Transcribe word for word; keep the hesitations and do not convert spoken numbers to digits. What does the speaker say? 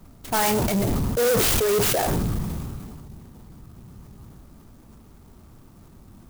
find an illustration.